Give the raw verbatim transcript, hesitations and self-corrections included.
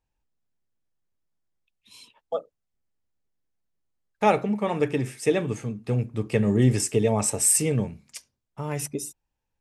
Cara, como que é o nome daquele. Você lembra do filme tem um- do Keanu Reeves, que ele é um assassino? Ah, esqueci.